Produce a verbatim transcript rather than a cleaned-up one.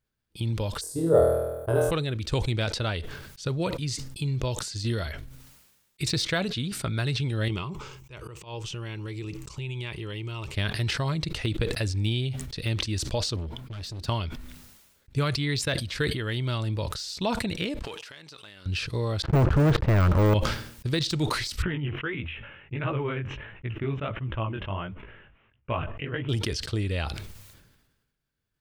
Inbox Zero. And that's what I'm going to be talking about today. So what is Inbox Zero? It's a strategy for managing your email that revolves around regularly cleaning out your email account and trying to keep it as near to empty as possible most of the time. The idea is that you treat your email inbox like an airport transit lounge or a small tourist town or the vegetable crisper in your fridge. In other words, it fills up from time to time, but it regularly gets cleared out.